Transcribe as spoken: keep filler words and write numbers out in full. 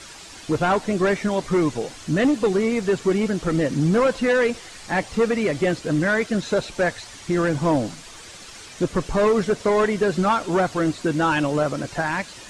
without congressional approval. Many believe this would even permit military activity against American suspects here at home. The proposed authority does not reference the nine eleven attacks,